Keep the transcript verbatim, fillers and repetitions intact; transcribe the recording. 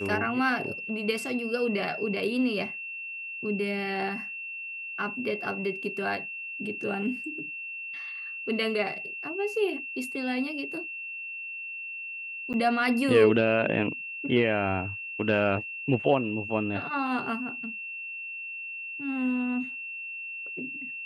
Sekarang mah gitu. di desa juga udah udah ini ya, udah update-update gitu gituan. Udah nggak apa sih istilahnya gitu, udah maju. Ya udah yang iya udah move on move on ya. Uh, uh, uh, uh. Hmm.